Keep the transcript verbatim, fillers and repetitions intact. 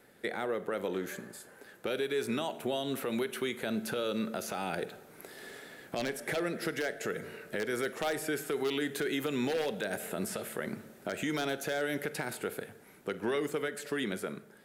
The Arab revolutions, but it is not one from which we can turn aside. On its current trajectory, it is a crisis that will lead to even more death and suffering, a humanitarian catastrophe, the growth of extremism,